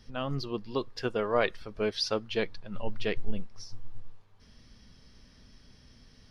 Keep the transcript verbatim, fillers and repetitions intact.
Nouns would look to the right for both subject and object links.